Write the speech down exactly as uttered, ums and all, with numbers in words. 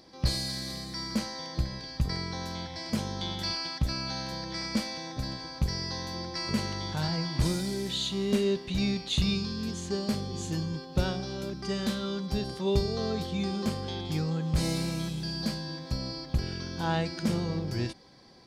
Worship you, Jesus, and bow down before you, your name I glorify.